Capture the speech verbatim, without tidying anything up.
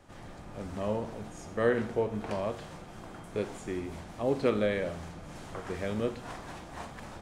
And now it's a very important part. That's the outer layer of the helmet.